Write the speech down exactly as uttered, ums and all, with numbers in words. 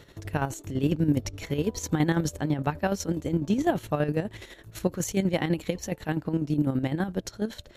Podcast Leben mit Krebs. Mein Name ist Anja Backhaus und in dieser Folge fokussieren wir eine Krebserkrankung, die nur Männer betrifft